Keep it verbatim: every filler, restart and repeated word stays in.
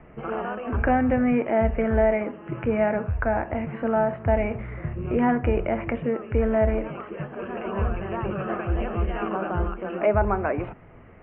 Kondomi pillerit, kierukka, ehkäisylaastari, jälkiehkäisypillerit. Ei varmaan kaikista.